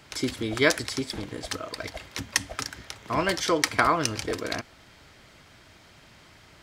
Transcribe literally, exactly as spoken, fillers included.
Teach me. You have to teach me this, bro. Like, I want to troll Calvin with it, but I